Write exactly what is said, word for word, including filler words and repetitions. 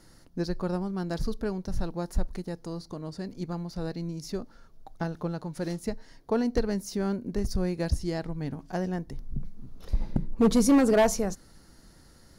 Les recordamos mandar sus preguntas al WhatsApp que ya todos conocen y vamos a dar inicio al, con la conferencia con la intervención de Zoe García Romero. Adelante. Muchísimas gracias.